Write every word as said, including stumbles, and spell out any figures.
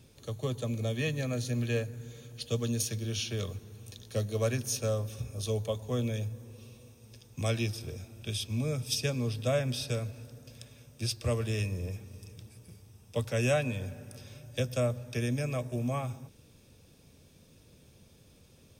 какое-то мгновение на земле, чтобы не согрешил, как говорится в заупокойной молитве. То есть мы все нуждаемся в исправлении. Покаяние – это перемена ума.